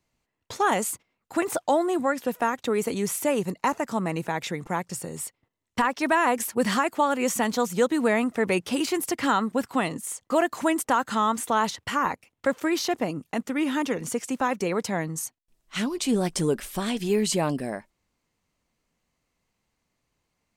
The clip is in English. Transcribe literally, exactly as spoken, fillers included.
Plus, Quince only works with factories that use safe and ethical manufacturing practices. Pack your bags with high-quality essentials you'll be wearing for vacations to come with Quince. Go to quince.com slash pack for free shipping and three sixty-five day returns. How would you like to look five years younger?